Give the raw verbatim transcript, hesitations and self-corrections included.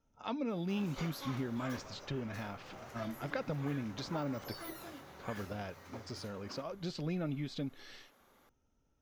I'm going to lean Houston here minus this two and a half. Um, I've got them winning, just not enough to cover that necessarily. So I'll just lean on Houston.